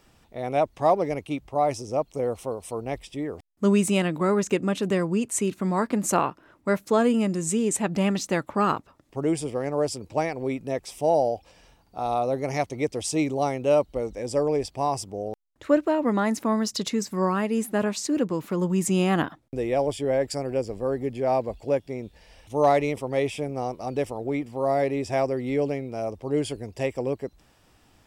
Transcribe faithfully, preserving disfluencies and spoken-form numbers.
And that's probably going to keep prices up there for, for next year. Louisiana growers get much of their wheat seed from Arkansas, where flooding and disease have damaged their crop. Producers are interested in planting wheat next fall. Uh, they're going to have to get their seed lined up as, as early as possible. Twidwell reminds farmers to choose varieties that are suitable for Louisiana. The L S U Ag Center does a very good job of collecting variety information on, on different wheat varieties, how they're yielding. Uh, the producer can take a look at